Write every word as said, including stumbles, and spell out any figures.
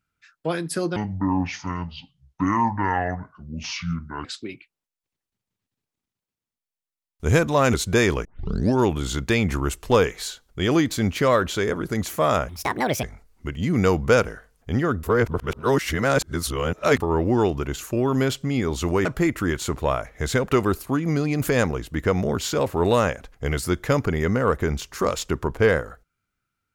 But until then, Bears fans, bear down, and we'll see you next week. The headline is daily. The world is a dangerous place. The elites in charge say everything's fine. Stop noticing. But you know better. And you're for a world that is four missed meals away. Patriot Supply has helped over three million families become more self-reliant and is the company Americans trust to prepare.